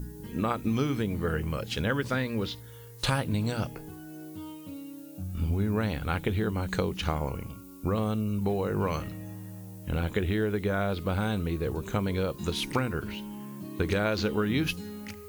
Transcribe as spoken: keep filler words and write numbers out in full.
not moving very much, and everything was tightening up. And we ran. I could hear my coach hollering, "Run, boy, run." And I could hear the guys behind me that were coming up, the sprinters, the guys that were used